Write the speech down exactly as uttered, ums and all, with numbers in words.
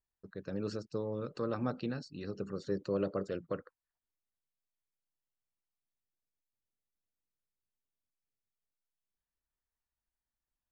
porque también usas todo, todas las máquinas y eso te procede toda la parte del cuerpo.